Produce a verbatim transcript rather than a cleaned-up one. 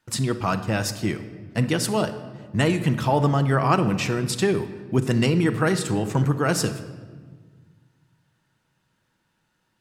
It's in your podcast queue. And guess what? Now you can call them on your auto insurance too with the Name Your Price tool from Progressive.